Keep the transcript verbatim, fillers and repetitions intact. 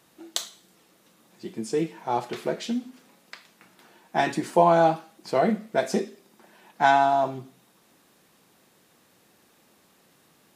As you can see, half deflection. And to fire, sorry, that's it. Um,